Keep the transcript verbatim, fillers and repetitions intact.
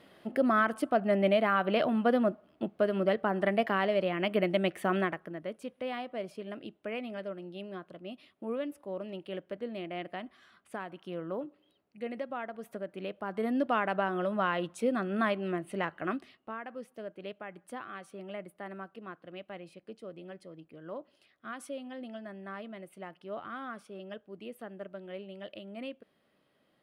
നമുക്ക് മാർച്ച് പതിനൊന്നിന് രാവിലെ ഒമ്പത് മുപ്പത് മുതൽ പന്ത്രണ്ട് കാല് വരെയാണ് ഗണിതം എക്സാം നടക്കുന്നത്. ചിട്ടയായ പരിശീലനം ഇപ്പോഴേ നിങ്ങൾ തുടങ്ങിയെങ്കിൽ മാത്രമേ മുഴുവൻ സ്കോറും നിങ്ങൾക്ക് എളുപ്പത്തിൽ നേടിയെടുക്കാൻ സാധിക്കുകയുള്ളൂ. ഗണിത പാഠപുസ്തകത്തിലെ പതിനൊന്ന് പാഠഭാഗങ്ങളും വായിച്ച് നന്നായി മനസ്സിലാക്കണം. പാഠപുസ്തകത്തിലെ പഠിച്ച ആശയങ്ങളെ അടിസ്ഥാനമാക്കി മാത്രമേ പരീക്ഷയ്ക്ക് ചോദ്യങ്ങൾ ചോദിക്കുകയുള്ളൂ. ആശയങ്ങൾ നിങ്ങൾ നന്നായി മനസ്സിലാക്കിയോ ആ ആശയങ്ങൾ പുതിയ സന്ദർഭങ്ങളിൽ നിങ്ങൾ എങ്ങനെ